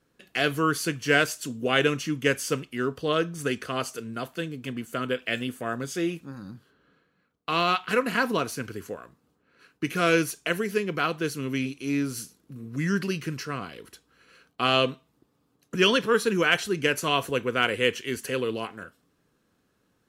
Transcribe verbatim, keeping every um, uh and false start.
ever suggests, why don't you get some earplugs? They cost nothing and can be found at any pharmacy. Mm-hmm. Uh, I don't have a lot of sympathy for him. Because everything about this movie is weirdly contrived. Um, the only person who actually gets off like without a hitch is Taylor Lautner.